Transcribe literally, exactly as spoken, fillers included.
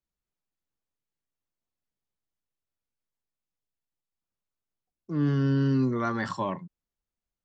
Mm, la mejor.